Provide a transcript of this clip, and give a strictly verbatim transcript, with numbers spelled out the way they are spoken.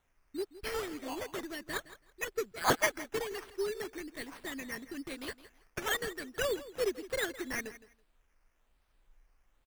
ముప్పై ఐదేళ్ల తరువాత నాకు బాగా దగ్గరైన స్కూల్ మేట్లను కలుస్తానని అనుకుంటేనే ఆనందంతో ఉక్కిరి బిక్కిరి అవుతున్నాను.